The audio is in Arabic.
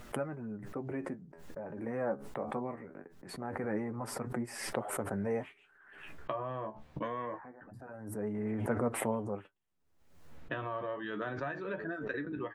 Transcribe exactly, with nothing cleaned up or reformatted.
الافلام التوب ريتد يعني اللي هي تعتبر اسمها كده ايه ماستر بيس تحفه فنيه. اه اه. حاجه مثلا زي ذا جاد فاذر. يا نهار ابيض، انا عايز اقول لك ان انا تقريبا الوحيد